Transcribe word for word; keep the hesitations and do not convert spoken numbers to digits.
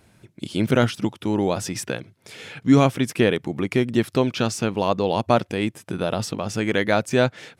ich infraštruktúru a systém. V Juhoafrickej republike, kde v tom čase vládol apartheid, teda rasová segregácia,